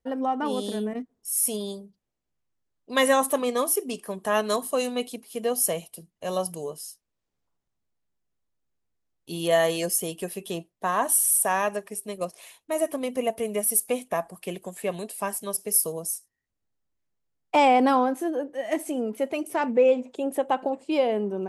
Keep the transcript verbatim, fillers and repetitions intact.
do lado da outra, Sim, né? sim. Mas elas também não se bicam, tá? Não foi uma equipe que deu certo, elas duas. E aí eu sei que eu fiquei passada com esse negócio. Mas é também pra ele aprender a se espertar, porque ele confia muito fácil nas pessoas. É, não, antes, assim, você tem que saber de quem você tá confiando,